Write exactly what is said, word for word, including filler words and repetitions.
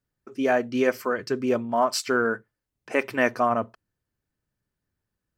the idea for it to be a monster picnic on a